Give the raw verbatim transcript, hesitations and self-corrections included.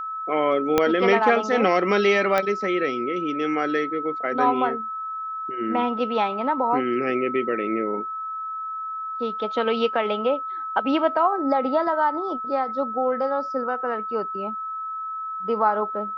और वो वाले ठीक है, मेरे लगा ख्याल से लेंगे। नॉर्मल एयर वाले सही रहेंगे, हीलियम वाले के कोई फायदा नहीं है। नॉर्मल। हम्म। महंगे भी आएंगे ना बहुत। हम्म महंगे भी पड़ेंगे वो। ठीक है, चलो ये कर लेंगे। अब ये बताओ, लड़ियां लगानी है क्या, जो गोल्डन और सिल्वर कलर की होती है दीवारों पे।